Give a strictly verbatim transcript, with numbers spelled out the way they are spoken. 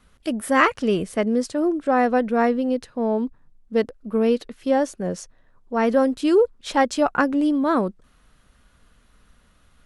Exactly, said Mister Hoopdriver, driving it home with great fierceness. Why don't you shut your ugly mouth?